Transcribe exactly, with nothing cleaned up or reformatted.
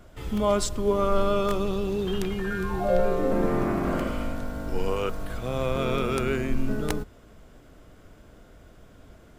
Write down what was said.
must dwell. What kind